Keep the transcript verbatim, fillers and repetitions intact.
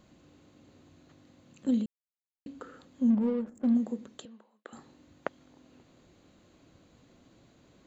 Лик голосом губки Боба.